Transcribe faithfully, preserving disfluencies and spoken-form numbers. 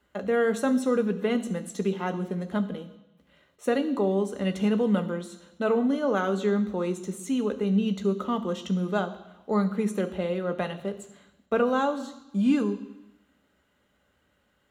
there are some sort of advancements to be had within the company. Setting goals and attainable numbers not only allows your employees to see what they need to accomplish to move up or increase their pay or benefits, but allows you